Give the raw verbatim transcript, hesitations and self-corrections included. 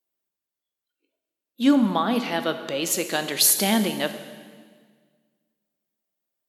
You might have a basic understanding of